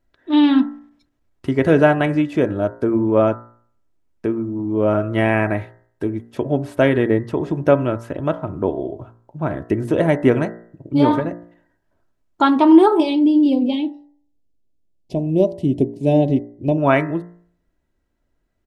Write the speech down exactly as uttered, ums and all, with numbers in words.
Ừ. Thì cái thời gian anh di chuyển là từ ờ, từ ờ, nhà này, từ chỗ homestay đấy đến chỗ trung tâm là sẽ mất khoảng độ, cũng phải tiếng rưỡi hai tiếng đấy, cũng nhiều phết Yeah. đấy. Còn trong nước thì anh đi nhiều chưa anh? Trong nước thì thực ra thì năm ngoái anh cũng